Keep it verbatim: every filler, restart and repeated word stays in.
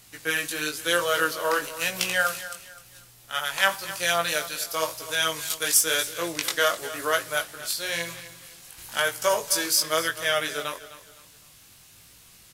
few pages, their letters already in here. Uh, Hamilton County, I just talked to them. They said, oh, we forgot, we'll be writing that pretty soon. I've talked to some other counties. I don't